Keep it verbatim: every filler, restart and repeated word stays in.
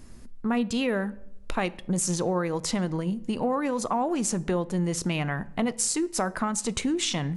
"My dear," piped Missus Oriole timidly, "the Orioles always have built in this manner, and it suits our constitution."